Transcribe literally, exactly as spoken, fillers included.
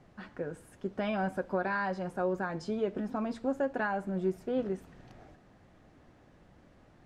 marcas que tenham essa coragem, essa ousadia, principalmente que você traz nos desfiles,